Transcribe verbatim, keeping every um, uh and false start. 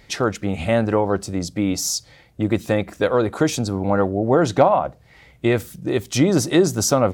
church being handed over to these beasts, you could think the early Christians would wonder, well, where's God? If, if Jesus is the Son of